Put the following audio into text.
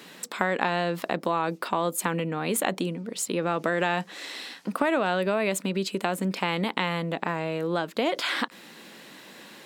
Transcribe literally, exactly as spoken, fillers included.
part of a blog called Sound and Noise at the University of Alberta quite a while ago, I guess maybe two thousand ten, and I loved it.